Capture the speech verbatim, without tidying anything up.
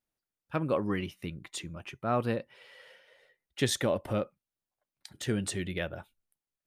Haven't got to really think too much about it. Just got to put two and two together.